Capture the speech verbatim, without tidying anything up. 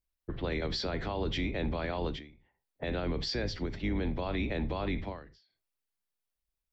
play of psychology and biology, and I'm obsessed with human body and body parts.